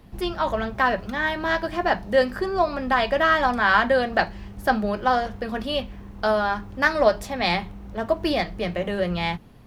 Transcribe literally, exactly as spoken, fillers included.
จริงออกกำลังกายแบบง่ายมากก็แค่แบบเดินขึ้นลงบันไดก็ได้แล้วนะเดินแบบสมมุติเราเป็นคนที่เออนั่งรถใช่ไหมแล้วก็เปลี่ยนเปลี่ยนไปเดินไง